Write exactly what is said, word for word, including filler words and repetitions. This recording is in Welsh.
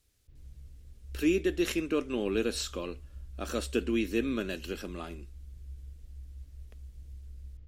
Pryd ydych chi'n dod nôl i'r ysgol achos dydw i ddim yn edrych ymlaen?